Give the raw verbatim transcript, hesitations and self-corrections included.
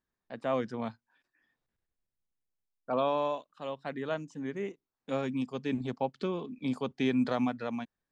Kacau itu mah. Kalau kalau Kak Dilan sendiri, eee, ngikutin hip hop tuh ngikutin drama-drama